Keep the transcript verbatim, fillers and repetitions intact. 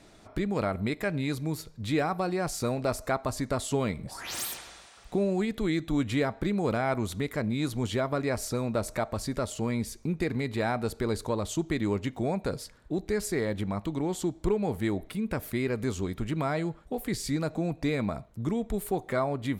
Aprimorar mecanismos de avaliação das capacitações. Com o intuito de aprimorar os mecanismos de avaliação das capacitações intermediadas pela Escola Superior de Contas, o T C E de Mato Grosso promoveu quinta-feira, dezoito de maio, oficina com o tema Grupo Focal de